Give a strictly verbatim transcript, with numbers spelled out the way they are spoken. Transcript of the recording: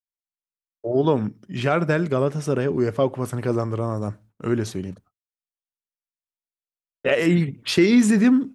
Oğlum Jardel Galatasaray'a UEFA Kupası'nı kazandıran adam. Öyle söyleyeyim. Ya, e, şeyi izledim.